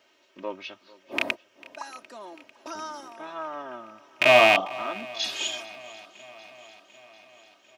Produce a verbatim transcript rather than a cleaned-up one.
Dobrze. Pa. Pa.